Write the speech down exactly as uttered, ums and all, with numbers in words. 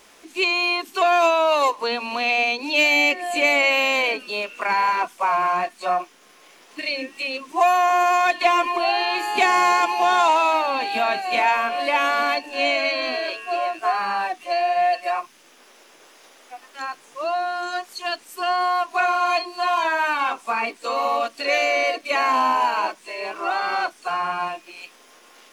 Дідовими нігде не пропадем. Тринти воля мися мою, земля не наберем. Когда кончится война, пойдут ребята ротами.